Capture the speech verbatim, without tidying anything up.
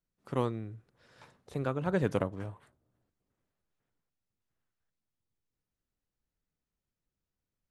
그런 생각을 하게 되더라고요.